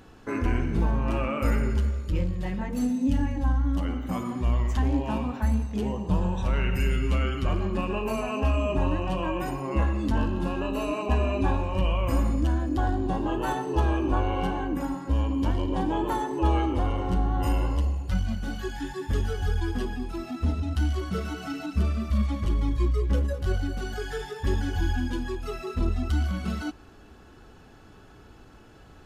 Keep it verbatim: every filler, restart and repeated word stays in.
原来嘛你爱浪，才到海边来，啦啦啦啦啦啦啦啦